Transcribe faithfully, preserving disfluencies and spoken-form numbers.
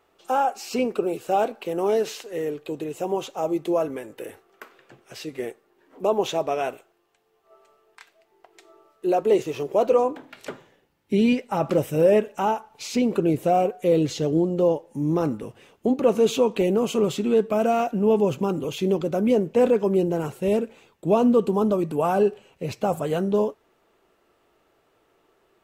a sincronizar, que no es el que utilizamos habitualmente. Así que vamos a apagar la PlayStation cuatro y a proceder a sincronizar el segundo mando. Un proceso que no solo sirve para nuevos mandos, sino que también te recomiendan hacer cuando tu mando habitual está fallando.